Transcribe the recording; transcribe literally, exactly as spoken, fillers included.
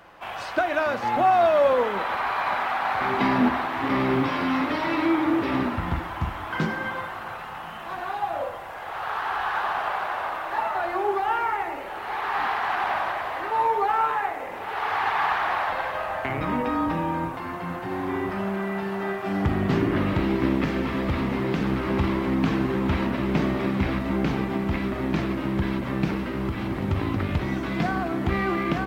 Status quo!